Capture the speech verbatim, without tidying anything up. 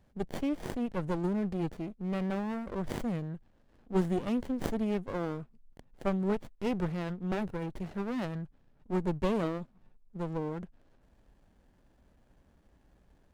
The chief seat of the lunar deity Nannar or Sin was the ancient city of Ur, from which Abraham migrated to Haran, where the Baal, the Lord,